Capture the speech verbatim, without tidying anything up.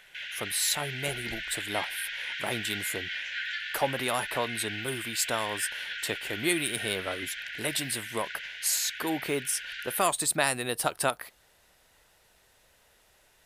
from so many walks of life, ranging from comedy icons and movie stars to community heroes, legends of rock, school kids, the fastest man in a tuk-tuk.